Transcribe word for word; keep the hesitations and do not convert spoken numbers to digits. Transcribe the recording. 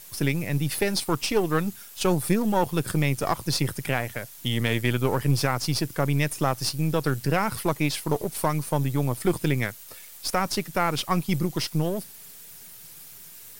en Defence for Children zoveel mogelijk gemeenten achter zich te krijgen. Hiermee willen de organisaties het kabinet laten zien dat er draagvlak is voor de opvang van de jonge vluchtelingen. Staatssecretaris Ankie Broekers-Knol